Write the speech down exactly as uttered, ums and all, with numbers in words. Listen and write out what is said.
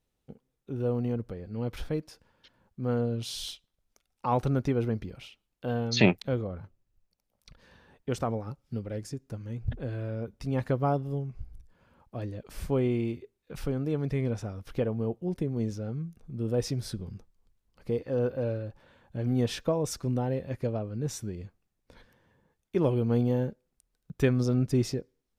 da União Europeia. Não é perfeito, mas há alternativas bem piores. Um, Sim. Agora, eu estava lá no Brexit também. Uh, tinha acabado... Olha, foi, foi um dia muito engraçado, porque era o meu último exame do décimo segundo. Okay? A, a, a minha escola secundária acabava nesse dia. E logo amanhã temos a notícia